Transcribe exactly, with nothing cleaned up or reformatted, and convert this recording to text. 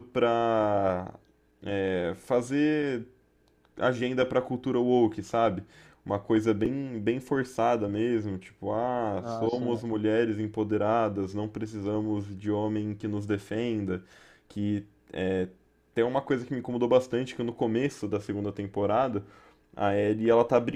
pra é, fazer agenda pra cultura woke, sabe? Uma coisa bem, bem forçada mesmo, tipo, ah, Ah, somos sim. mulheres empoderadas, não precisamos de homem que nos defenda, que é, tem uma coisa que me incomodou bastante, que no começo da segunda temporada, a Ellie, ela tá